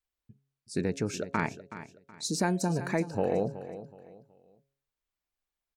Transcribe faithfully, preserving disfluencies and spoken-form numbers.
指的就是爱。十三章的开头，